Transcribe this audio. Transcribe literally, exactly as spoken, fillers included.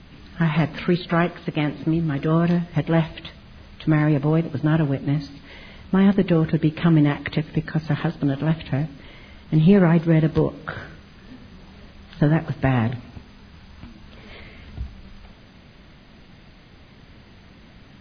I had three strikes against me. My daughter had left to marry a boy that was not a witness. My other daughter had become inactive because her husband had left her. And here I'd read a book. So that was bad.